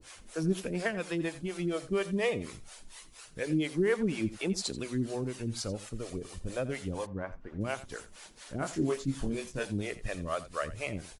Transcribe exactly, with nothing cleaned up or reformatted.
because if they had, they'd have given you a good name. And the agreeable youth instantly rewarded himself for the wit with another yell of rasping laughter, after which he pointed suddenly at Penrod's right hand.